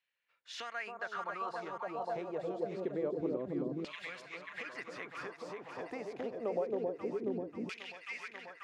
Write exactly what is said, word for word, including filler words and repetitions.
Så er der en, der kommer ned og siger, hey, jeg synes, I skal med op på loftet. Helt tænkt. Det er skridt nummer et.